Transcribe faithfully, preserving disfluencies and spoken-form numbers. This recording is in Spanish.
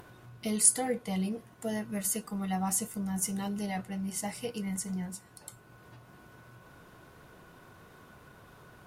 El storytelling puede verse como la base fundacional del aprendizaje y la enseñanza.